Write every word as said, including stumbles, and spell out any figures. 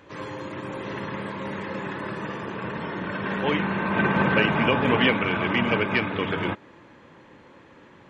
Hoy, veintidós de noviembre de mil novecientos setenta.